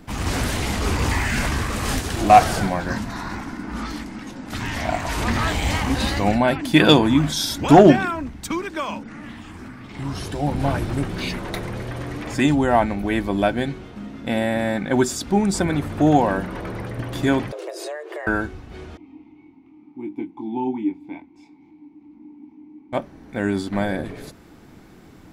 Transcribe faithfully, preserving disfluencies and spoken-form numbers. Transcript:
A lot smarter. Wow. You stole my kill. You stole it. Two to go. You stole my milkshake. See, we're on wave eleven, and it was Spoon seventy-four who killed Berserker with the glowy effect. Oh, there's my